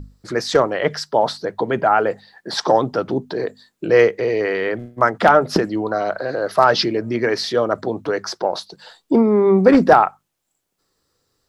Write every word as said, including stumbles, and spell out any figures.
riflessione ex post e come tale sconta tutte le eh, mancanze di una eh, facile digressione appunto ex post. In verità